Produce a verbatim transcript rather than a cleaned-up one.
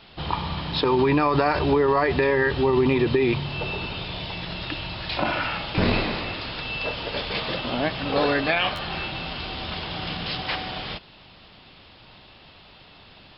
So we know that we're right there where we need to be. Alright, lower it down.